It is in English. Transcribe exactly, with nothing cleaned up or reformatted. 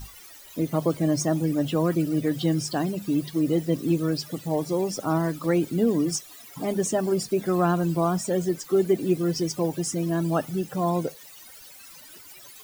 Republican Assembly Majority Leader Jim Steineke tweeted that Evers' proposals are great news, and Assembly Speaker Robin Vos says it's good that Evers is focusing on what he called